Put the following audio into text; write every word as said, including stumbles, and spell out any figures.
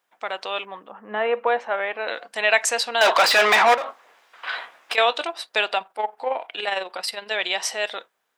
para todo el mundo. Nadie puede saber, tener acceso a una educación mejor que otros, pero tampoco la educación debería ser